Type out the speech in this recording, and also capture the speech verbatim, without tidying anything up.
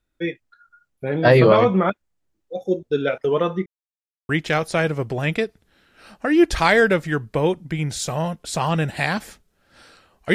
فاهمني؟ ايوه فبقعد ايوه. معاه واخد الاعتبارات دي. Reach outside of a blanket? Are you tired of your boat being sawn, sawn in half?